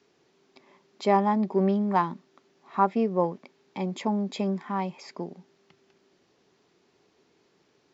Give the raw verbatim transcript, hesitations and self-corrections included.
Jalan Gumilang Harvey Road and Chung Cheng High School